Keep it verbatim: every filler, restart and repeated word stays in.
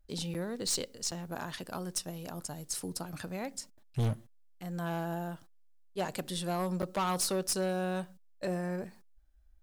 ingenieur. Dus ze, ze hebben eigenlijk alle twee altijd fulltime gewerkt. Ja. En uh, ja, ik heb dus wel een bepaald soort uh, uh,